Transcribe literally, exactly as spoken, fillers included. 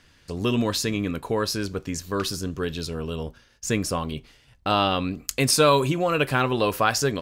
a little more singing in the choruses, but these verses and bridges are a little sing-songy. Um, and so he wanted a kind of a lo-fi signal.